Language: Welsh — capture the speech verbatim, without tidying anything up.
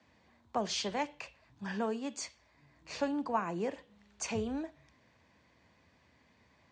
Bolsiefic, Nghlwyd, Llwyn Gwair, Teim,